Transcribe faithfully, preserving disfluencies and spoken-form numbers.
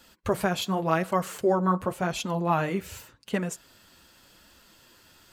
professional life, our former professional life. Kim is